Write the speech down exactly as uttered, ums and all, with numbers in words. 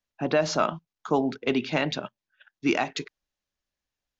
Hadassah called Eddie Cantor, the actor